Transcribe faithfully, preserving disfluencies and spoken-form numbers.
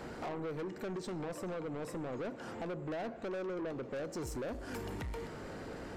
அவங்க health condition மோசமாக மோசமாக அந்த பிளாக் கலரில் உள்ள அந்த பேச்சஸில்